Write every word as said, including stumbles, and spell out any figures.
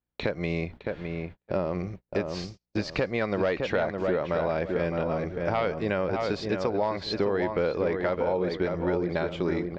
kept me, kept me, um, it's um, just kept me on the right track throughout my life, and um, how, you know, it's just, it's a long story, but like, I've always been really naturally